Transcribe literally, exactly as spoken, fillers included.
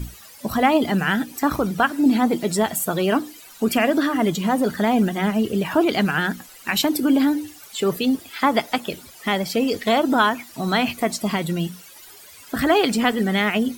وخلايا الأمعاء تأخذ بعض من هذه الأجزاء الصغيرة وتعرضها على جهاز الخلايا المناعي اللي حول الأمعاء عشان تقول لها شوفي هذا أكل، هذا شيء غير ضار وما يحتاج تهاجميه. فخلايا الجهاز المناعي